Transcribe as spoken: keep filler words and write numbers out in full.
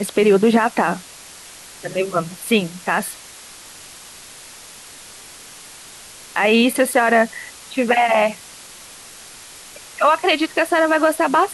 Esse período já tá. Tá nevando. Sim, tá. Aí, se a senhora tiver. Eu acredito que a senhora vai gostar bastante.